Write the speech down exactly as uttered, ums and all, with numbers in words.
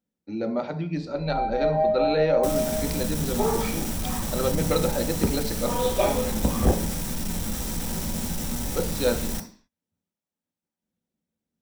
لما حد بيجي يسالني على الاغاني المفضله ليا اقول له الحاجات القديمه زي ما قلت له. انا بميل برضه حاجات كلاسيك اكتر. بس يعني